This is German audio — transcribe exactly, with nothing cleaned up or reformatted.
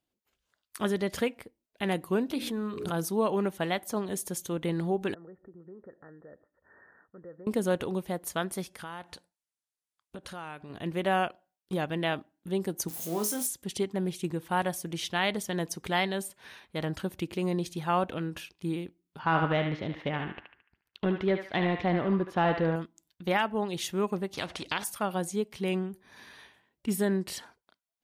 Also der Trick einer gründlichen Rasur ohne Verletzung ist, dass du den Hobel im richtigen Winkel ansetzt. Und der Winkel sollte ungefähr zwanzig Grad betragen. Entweder, ja, wenn der Winkel zu groß ist, besteht nämlich die Gefahr, dass du dich schneidest. Wenn er zu klein ist, ja, dann trifft die Klinge nicht die Haut und die Haare werden nicht entfernt. Und jetzt eine kleine unbezahlte Werbung. Ich schwöre wirklich auf die Astra Rasierklingen. Die sind